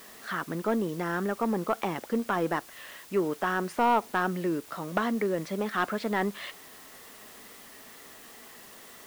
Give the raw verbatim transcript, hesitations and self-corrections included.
ค่ะมันก็หนีน้ำแล้วก็มันก็แอบขึ้นไปแบบอยู่ตามซอกตามหลืบของบ้านเรือนใช่ไหมคะเพราะฉะนั้น